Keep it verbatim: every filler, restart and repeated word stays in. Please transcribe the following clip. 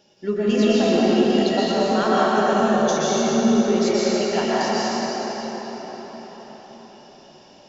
L'organisme femení es va formar a partir de l'evolució de les mujeres africanes.